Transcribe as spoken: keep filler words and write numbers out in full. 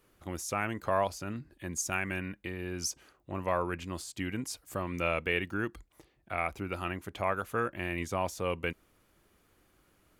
I'm with Simon Carlson, and Simon is one of our original students from the beta group uh, through the Hunting Photographer, and he's also been